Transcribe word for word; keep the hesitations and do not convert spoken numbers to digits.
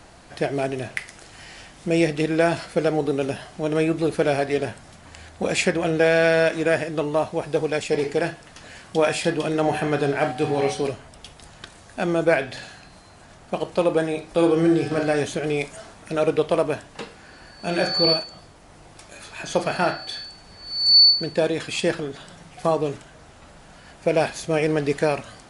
أعمالنا من يهده الله فلا مضل له ومن يضلل فلا هادي له وأشهد أن لا إله إلا الله وحده لا شريك له وأشهد أن محمدا عبده ورسوله. أما بعد، فقد طلبني طلب مني من لا يسعني أن أرد طلبه أن أذكر صفحات من تاريخ الشيخ الفاضل فلاح إسماعيل مندكار